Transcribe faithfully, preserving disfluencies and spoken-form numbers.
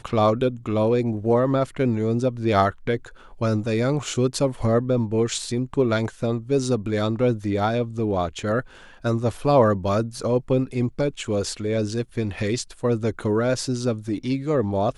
clouded, glowing, warm afternoons of the Arctic, when the young shoots of herb and bush seemed to lengthen visibly under the eye of the watcher, and the flower buds opened impetuously as if in haste for the caresses of the eager moth